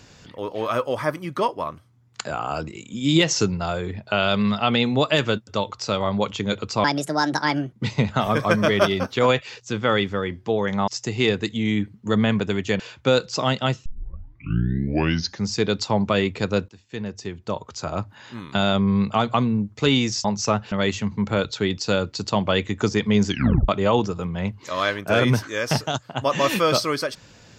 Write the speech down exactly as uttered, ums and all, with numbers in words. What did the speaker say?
Or, or, or haven't you got one? Uh, yes and no. Um, I mean, whatever Doctor I'm watching at the time is the one that I'm I, I'm really enjoy. It's a very, very boring answer to hear that you remember the regeneration. But I, I always consider Tom Baker the definitive Doctor. Mm. Um, I, I'm pleased answer generation from Pertwee to, to Tom Baker because it means that you're slightly older than me. Oh, I am indeed. Um, yes. My, my first story is actually